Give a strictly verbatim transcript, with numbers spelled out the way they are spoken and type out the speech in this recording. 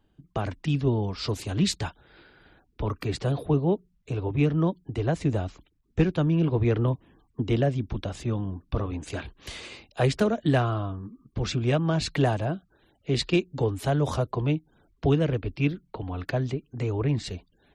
Partido Socialista, porque está en juego el gobierno de la ciudad, pero también el gobierno de la Diputación Provincial. A esta hora la posibilidad más clara es que Gonzalo Jácome pueda repetir como alcalde de Ourense.